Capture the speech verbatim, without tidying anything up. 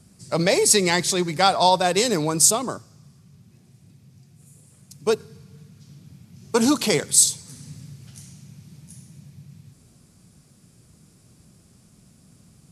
Amazing, actually, we got all that in in one summer. But, but who cares?